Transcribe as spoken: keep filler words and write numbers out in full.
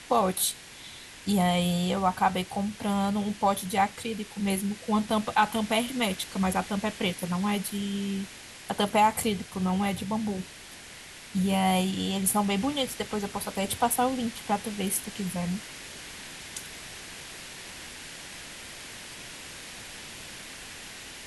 pote. E aí eu acabei comprando um pote de acrílico mesmo com a tampa. A tampa é hermética, mas a tampa é preta, não é de. A tampa é acrílico, não é de bambu. E aí eles são bem bonitos. Depois eu posso até te passar o link pra tu ver se tu quiser, né?